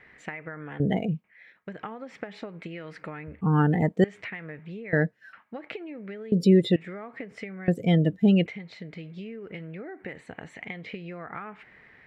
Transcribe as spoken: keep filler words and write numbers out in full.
Cyber Monday. With all the special deals going on at this time of year, what can you really do to draw consumers into paying attention to you and your business and to your offer?